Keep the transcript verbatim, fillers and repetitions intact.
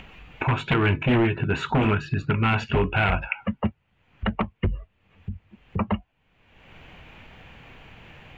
Posterior inferior to the squamous is the mastoid part.